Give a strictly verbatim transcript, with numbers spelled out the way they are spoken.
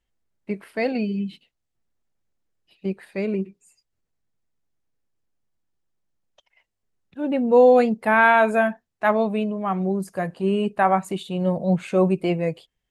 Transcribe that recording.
Fico feliz, fico feliz. Tudo de boa em casa. Tava ouvindo uma música aqui, tava assistindo um show que teve aqui.